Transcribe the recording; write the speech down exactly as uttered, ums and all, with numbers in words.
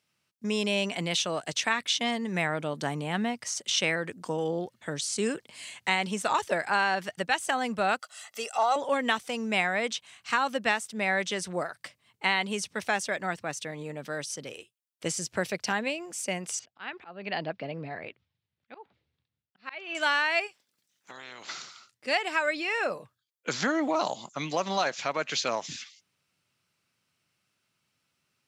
meaning initial attraction, marital dynamics, shared goal pursuit. And he's the author of the best-selling book, The All or Nothing Marriage, How the Best Marriages Work. And he's a professor at Northwestern University. This is perfect timing since I'm probably going to end up getting married. Oh, hi, Eli. How are you? Good. How are you? Very well. I'm loving life. How about yourself?